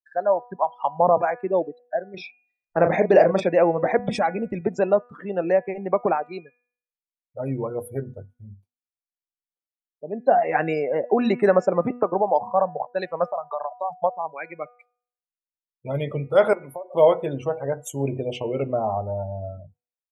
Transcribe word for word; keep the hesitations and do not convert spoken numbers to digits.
تدخلها وبتبقى محمره بقى كده وبتقرمش. انا بحب القرمشه دي قوي، ما بحبش عجينه البيتزا اللي هي التخينه اللي هي كاني باكل عجينه. ايوه ايوه فهمتك. طب انت يعني قول لي كده مثلا، ما في تجربه مؤخرا مختلفه مثلا جربتها في مطعم وعجبك؟ يعني كنت اخر فتره واكل شويه حاجات سوري كده، شاورما على